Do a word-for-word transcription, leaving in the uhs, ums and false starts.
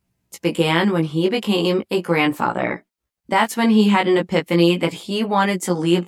It began when he became a grandfather. That's when he had an epiphany that he wanted to leave